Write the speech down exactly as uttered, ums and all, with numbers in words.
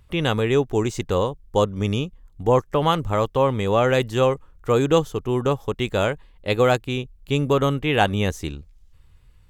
চক্ৰৱৰ্তী নামেৰেও পৰিচিত পদ্মিনী বৰ্তমান ভাৰতৰ মেৱাৰ ৰাজ্যৰ ত্ৰয়োদশ-চতুৰ্দশ শতিকাৰ এগৰাকী কিংবদন্তি ৰাণী আছিল।